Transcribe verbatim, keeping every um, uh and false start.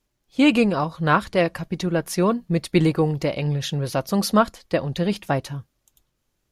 Hier ging auch nach der Kapitulation mit Billigung der englischen Besatzungsmacht der Unterricht weiter.